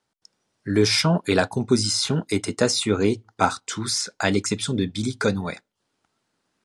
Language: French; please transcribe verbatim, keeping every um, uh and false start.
Le chant et la composition étaient assurés par tous à l'exception de Billy Conway.